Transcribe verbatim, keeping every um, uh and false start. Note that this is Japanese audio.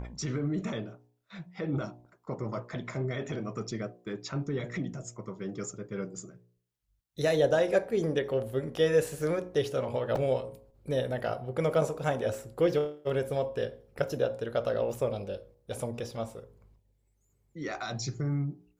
自分みたいな変なことばっかり考えてるのと違って、ちゃんと役に立つことを勉強されてるんですね。いやいや、大学院でこう文系で進むって人の方がもうね、なんか僕の観測範囲ではすっごい情熱持ってガチでやってる方が多そうなんで、いや尊敬します。いやー、自分